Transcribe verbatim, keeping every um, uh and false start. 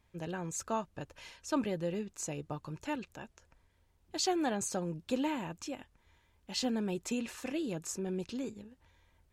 det landskapet som breder ut sig bakom tältet. Jag känner en sån glädje. Jag känner mig tillfreds med mitt liv.